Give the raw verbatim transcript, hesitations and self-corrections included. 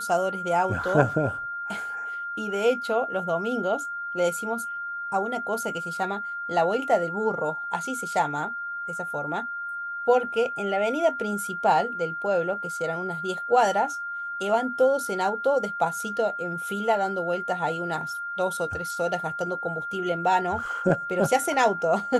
usadores de auto. Y de hecho, los domingos le decimos a una cosa que se llama la Vuelta del Burro, así se llama, de esa forma, porque en la avenida principal del pueblo, que serán unas diez cuadras, eh, van todos en auto despacito, en fila, dando vueltas ahí unas dos o tres horas, gastando combustible en vano, pero se hace en auto.